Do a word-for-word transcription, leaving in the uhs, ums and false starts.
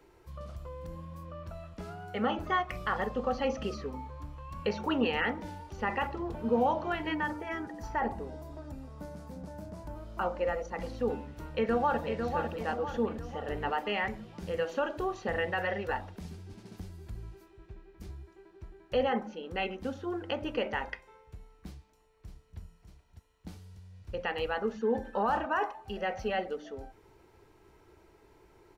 Emaitzak agertuko zaizkizu. Eskuinean, sakatu gogokoenen artean sartu. Aukera dezakezu, edo gorde sortuta duzun zerrenda batean, edo sortu zerrenda berri bat. Erantzi nahi dituzun etiketak. Eta nahi baduzu, ohar bat idatzi alduzu.